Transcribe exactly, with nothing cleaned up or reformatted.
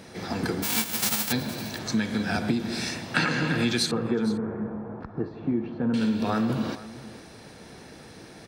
hunk of something to make them happy. And he just sort of gives them this huge cinnamon bun.